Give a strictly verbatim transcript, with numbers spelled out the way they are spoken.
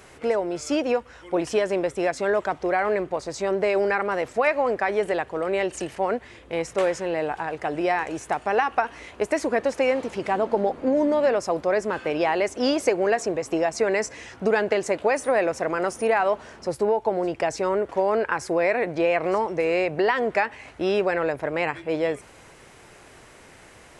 homicidio. Policías de investigación lo capturaron en posesión de un arma de fuego en calles de la colonia El Sifón, esto es en la alcaldía Iztapalapa. Este sujeto está identificado como uno de los autores materiales y, según las investigaciones, durante el secuestro de los hermanos Tirado, sostuvo comunicación con Asuer, yerno de Blanca, y bueno, la enfermera, ella es